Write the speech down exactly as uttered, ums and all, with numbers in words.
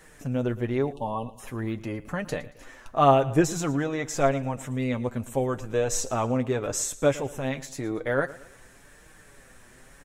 Another video on three D printing. Uh, this is a really exciting one for me. I'm looking forward to this. Uh, I want to give a special thanks to Eric